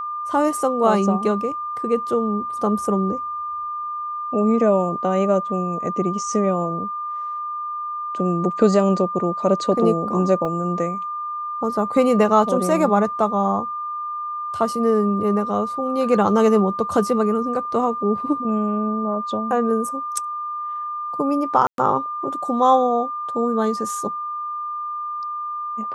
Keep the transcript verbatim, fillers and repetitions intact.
사회성과 맞아. 인격에 그게 좀 부담스럽네. 오히려 나이가 좀 애들이 있으면 좀 목표지향적으로 가르쳐도 그니까. 문제가 없는데 맞아. 괜히 내가 좀 세게 어린 말했다가 다시는 얘네가 속 얘기를 안 하게 되면 어떡하지? 막 이런 생각도 하고 음 맞아. 살면서 고민이 많아. 그래도 고마워. 도움이 많이 됐어.